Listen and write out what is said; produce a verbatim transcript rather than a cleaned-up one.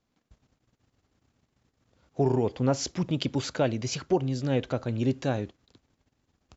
Урод, у нас спутники пускали и до сих пор не знают, как они летают.